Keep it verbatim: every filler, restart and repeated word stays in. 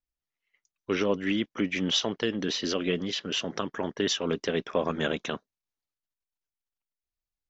Aujourd'hui, plus d'une centaine de ces organismes sont implantés sur le territoire américain.